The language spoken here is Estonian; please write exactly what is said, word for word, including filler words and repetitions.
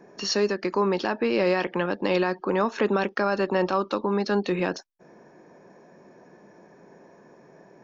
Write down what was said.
sõiduki kummid läbi ja järgnevad neile, kuni ohvrid märkavad, et nende autokummid on tühjad.